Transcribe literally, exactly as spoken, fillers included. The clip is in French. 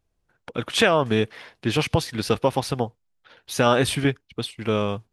Elle coûte cher, hein, mais les gens, je pense qu'ils le savent pas forcément. C'est un S U V. Je sais pas si tu l'as.